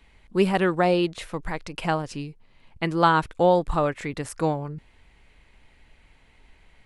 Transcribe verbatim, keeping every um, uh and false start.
We had a rage for practicality, and laughed all poetry to scorn.